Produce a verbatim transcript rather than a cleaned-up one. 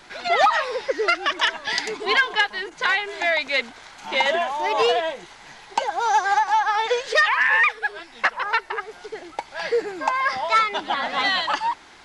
We don't got this timed very good, kid. Ready?